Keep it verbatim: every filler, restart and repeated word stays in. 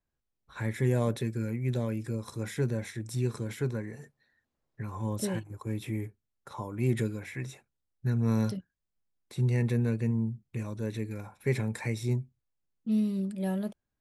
还是要这个遇到一个合适的时机、合适的人，然后才对会去考虑这个事情。那么对，今天真的跟你聊的这个非常开心。嗯，聊了。